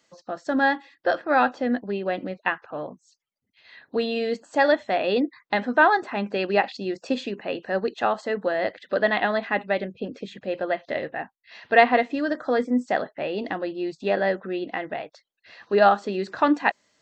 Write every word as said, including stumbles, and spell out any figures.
for summer, but for autumn we went with apples. We used cellophane, and for Valentine's Day we actually used tissue paper, which also worked, but then I only had red and pink tissue paper left over. But I had a few other colours in cellophane, and we used yellow, green and red. We also used contact